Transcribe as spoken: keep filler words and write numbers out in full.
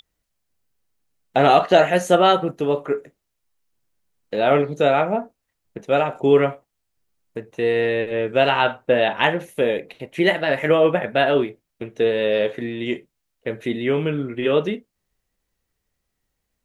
انا اكتر حصه بقى كنت بكر الالعاب اللي كنت بلعبها، كنت بلعب كوره. كنت آه، بلعب آه، عارف آه، كانت في لعبه حلوه قوي بحبها قوي. كنت آه، في اليو... كان في اليوم الرياضي.